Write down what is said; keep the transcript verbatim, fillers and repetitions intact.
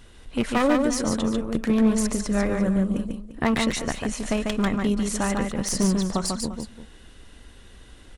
He followed the soldier with the green whiskers very willingly, anxious that his fate might be decided as soon as possible.